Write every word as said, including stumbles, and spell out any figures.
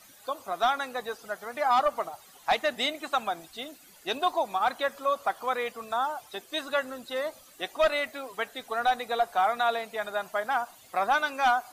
ప్రధానంగా చేస్తున్నటువంటి ఆరోపణ. అయితే దీనికి సంబంధించి ఎందుకు మార్కెట్లో తక్కువ రేటు ఉన్నా ఛత్తీస్గఢ్ నుంచే ఎక్కువ రేటు పెట్టి కొనడానికి గల కారణాలేంటి అనే దానిపైన ప్రధానంగా